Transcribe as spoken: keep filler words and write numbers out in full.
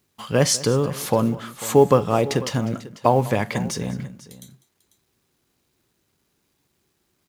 Reste von vorbereiteten Bauwerken sehen.